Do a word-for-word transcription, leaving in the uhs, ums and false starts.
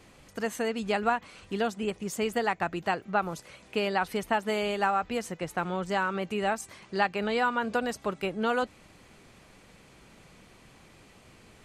trece de Villalba y los dieciséis de la capital. Vamos, que en las fiestas de Lavapiés, que estamos ya metidas, la que no lleva mantón es porque no lo